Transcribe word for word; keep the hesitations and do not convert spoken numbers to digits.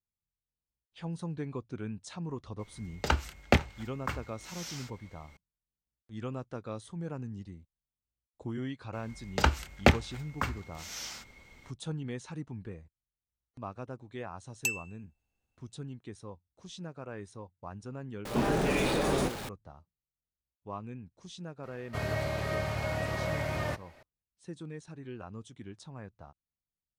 형성된 것들은 참으로 덧없으니 일어났다가 사라지는 법이다. 일어났다가 소멸하는 일이 고요히 가라앉으니 이것이 행복이로다. 부처님의 사리분배. 마가다국의 아사세 왕은 부처님께서 쿠시나가라에서 완전한 열반을 들었다. 왕은 쿠시나가라의 마가다국에 세존의 사리를 나눠주기를 청하였다.